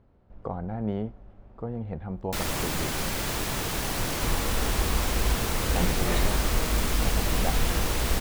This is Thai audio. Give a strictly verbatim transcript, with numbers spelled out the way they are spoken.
ก่อนหน้านี้ก็ยังเห็นทำตัวปกติอยู่